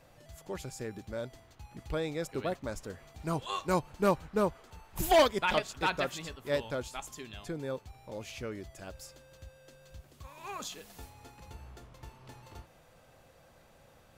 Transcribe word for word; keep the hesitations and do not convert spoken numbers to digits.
Of course I saved it, man. You're playing against Good the Whackmaster. No, no, no, no. Fuck! It that touched. Hit, that it definitely touched. hit the floor. Yeah, it touched. That's two nil. two nil. I'll show you taps. Oh, shit.